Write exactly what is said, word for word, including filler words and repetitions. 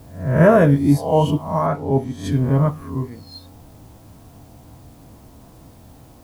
and it is also part of the Tundama province.